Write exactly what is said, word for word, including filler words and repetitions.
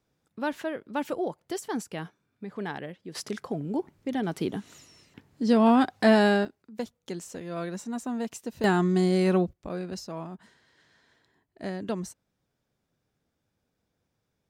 Varför, varför åkte svenska missionärer just till Kongo vid denna tiden? Ja, eh, väckelserörelserna som växte fram i Europa och U S A, eh, de